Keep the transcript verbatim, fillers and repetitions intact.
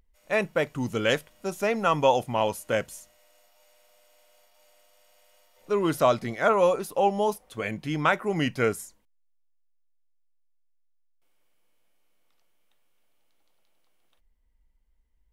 and back to the left the same number of mouse steps. The resulting error is almost twenty micrometers.